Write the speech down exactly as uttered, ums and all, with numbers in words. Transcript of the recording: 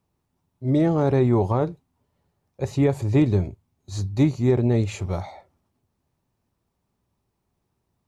Mi ara yuɣal, ad t-yaf d ilem, zeddig yerna yecbeḥ.